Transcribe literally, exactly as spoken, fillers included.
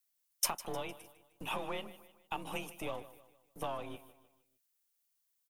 Tabloid, nhywyn, amhleidiol, ddoi.